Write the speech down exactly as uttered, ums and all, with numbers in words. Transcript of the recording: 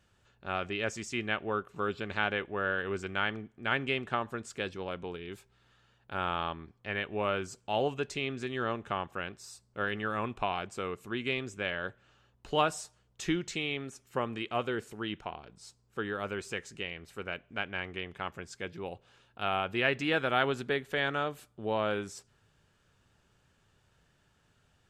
Uh, the S E C Network version had it where it was a nine nine game conference schedule, I believe. Um, and it was all of the teams in your own conference or in your own pod. So three games there, plus two teams from the other three pods for your other six games for that, that nine game conference schedule. Uh, the idea that I was a big fan of was